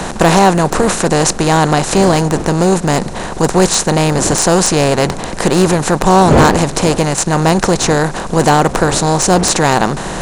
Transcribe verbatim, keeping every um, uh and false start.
but I have no proof for this beyond my feeling that the movement with which the name is associated could even for Paul not have taken its nomenclature without a personal substratum.